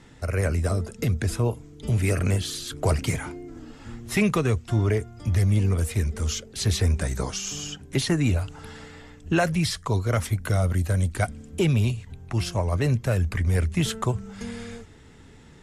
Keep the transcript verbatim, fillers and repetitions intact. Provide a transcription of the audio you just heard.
La realidad empezó un viernes cualquiera, cinco de octubre de mil novecientos sesenta y dos. Ese día, la discográfica británica E M I puso a la venta el primer disco